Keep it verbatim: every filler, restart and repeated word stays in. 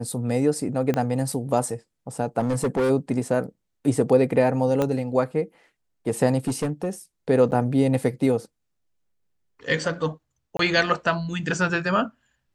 en sus medios, sino que también en sus bases. O sea, también se puede utilizar y se puede crear modelos de lenguaje que sean eficientes, pero también efectivos. Exacto. Oye, Carlos, está muy interesante el tema.